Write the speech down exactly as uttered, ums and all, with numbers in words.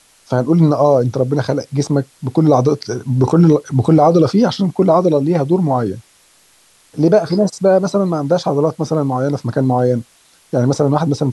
فهنقول ان اه انت ربنا خلق جسمك بكل عضله، بكل بكل عضله فيه، عشان كل عضله ليها دور معين. ليه بقى في ناس بقى مثلا ما عندهاش عضلات مثلا معينه في مكان معين؟ يعني مثلا واحد مثلا